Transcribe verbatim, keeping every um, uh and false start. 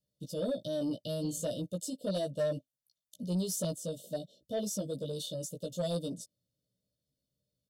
Peter, um, and uh, in particular the, the new sets of uh, policy and regulations that are driving